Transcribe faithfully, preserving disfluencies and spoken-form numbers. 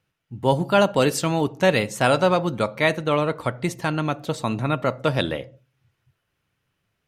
ବହୁକାଳ ପରିଶ୍ରମ ଉତ୍ତାରେ ଶାରଦାବାବୁ ଡକାଏତ ଦଳର ଖଟି ସ୍ଥାନ ମାତ୍ର ସନ୍ଧାନପ୍ରାପ୍ତ ହେଲେ ।